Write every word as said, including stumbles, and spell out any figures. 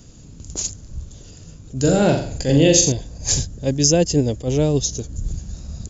Да, конечно, обязательно, пожалуйста.